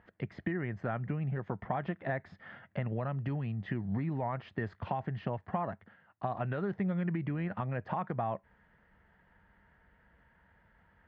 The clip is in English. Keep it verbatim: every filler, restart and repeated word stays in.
experience that I'm doing here for Project X and what I'm doing to relaunch this coffin shelf product. Uh, another thing I'm going to be doing, I'm going to talk about